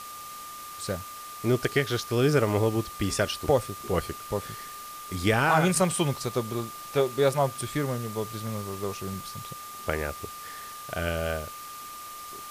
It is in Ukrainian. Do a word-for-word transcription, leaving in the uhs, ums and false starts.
Все. Ну, таких же ж телевізорів могло бути п'ятдесят штук. Пофіг. Пофіг. Пофіг. Я... А, він Samsung. Це, то, то, я знав цю фірму, мені було плюс-мінус, що він Samsung. Понятно. Е...